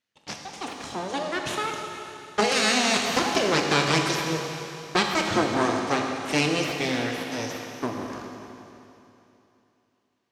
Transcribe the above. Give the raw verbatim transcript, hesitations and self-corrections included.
Jamie Spears is cool.